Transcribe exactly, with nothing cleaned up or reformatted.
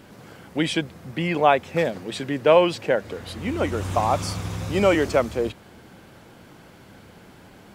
We should be like him. We should be those characters. You know your thoughts. You know your temptation.